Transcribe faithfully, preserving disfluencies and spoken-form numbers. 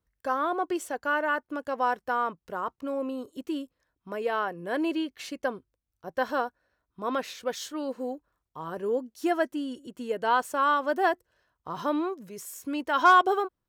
कामपि सकारात्मकवार्तां प्राप्नोमि इति मया न निरीक्षितम्, अतः मम श्वश्रूः आरोग्यवती इति यदा सा अवदत् अहं विस्मितः अभवम्।